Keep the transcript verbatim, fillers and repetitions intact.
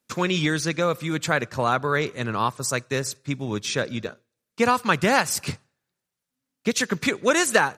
twenty years ago, if you would try to collaborate in an office like this, people would shut you down. Get off my desk. Get your computer. What is that?